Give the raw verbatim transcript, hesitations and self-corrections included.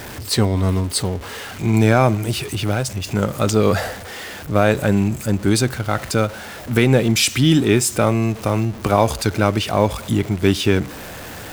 Optionen und so. Ja, ich, ich weiß nicht. Ne? Also, weil ein, ein böser Charakter, wenn er im Spiel ist, dann, dann braucht er, glaube ich, auch irgendwelche